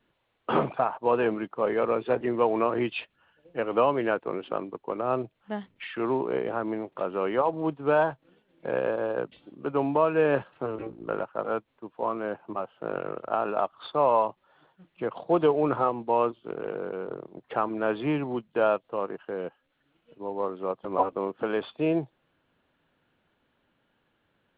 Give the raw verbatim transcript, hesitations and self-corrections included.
پهپاد امریکایی‌ها را زدیم و اونا هیچ اقدامی نتونستن بکنن. ده. شروع همین قضایا بود و به دنبال بالاخره طوفان الاقصی که خود اون هم باز کم نظیر بود در تاریخ مبارزات مردم فلسطین،